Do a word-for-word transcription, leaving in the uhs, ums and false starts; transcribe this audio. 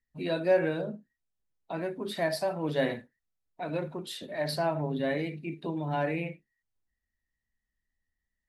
कि अगर अगर कुछ ऐसा हो जाए, अगर कुछ ऐसा हो जाए कि तुम्हारे